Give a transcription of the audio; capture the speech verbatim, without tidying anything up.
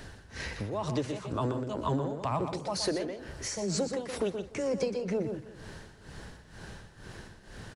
Voire de faire un moment, par exemple trois semaines, sans aucun fruit, que des légumes.